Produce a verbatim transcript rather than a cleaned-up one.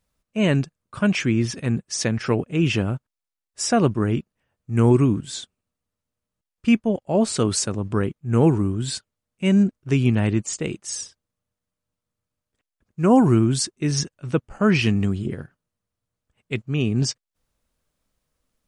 and countries in Central Asia celebrate Nowruz. People also celebrate Nowruz in the United States. Nowruz is the Persian New Year. It means